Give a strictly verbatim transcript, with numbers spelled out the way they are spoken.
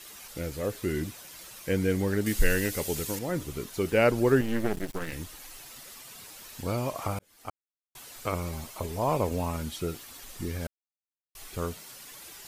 as our food. And then we're going to be pairing a couple different wines with it. So, Dad, what are you going to be bringing? Well, I, I, uh, a lot of wines that you have, Turk,